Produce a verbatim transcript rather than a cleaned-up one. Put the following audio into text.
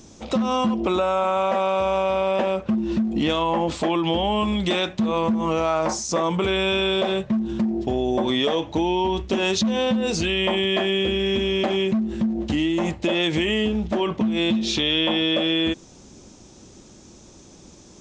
temps plat, yon full monde geton rassemblé pour écouter Jésus qui te vient pour le prêcher.